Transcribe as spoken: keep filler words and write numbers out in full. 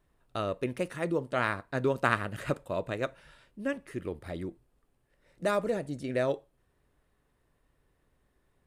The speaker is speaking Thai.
เอ่อเป็นคล้ายๆดวงตาดวงตานะครับขออภัยครับนั่นคือลมพายุดาวพฤหัสจริงๆแล้ว